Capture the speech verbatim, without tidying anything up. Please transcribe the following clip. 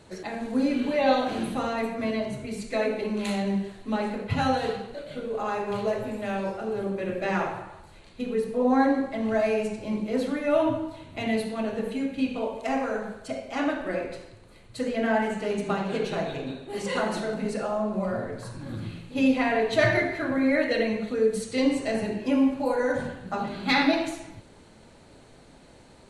And we will, in five minutes, be Skyping in Micah Pellet, who I will let you know a little bit about. He was born and raised in Israel and is one of the few people ever to emigrate to the United States by hitchhiking. This comes from his own words. He had a checkered career that includes stints as an importer of hammocks